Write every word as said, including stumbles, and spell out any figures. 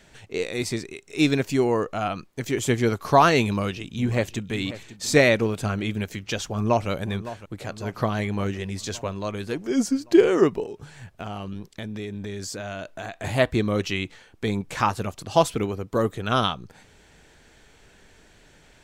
He says even if you're um, if you're so if you're the crying emoji, you have to be sad all the time, even if you've just won lotto. And then we cut to the crying emoji, and he's just won lotto. He's like, this is terrible. Um, and then there's uh, a happy emoji being carted off to the hospital with a broken arm.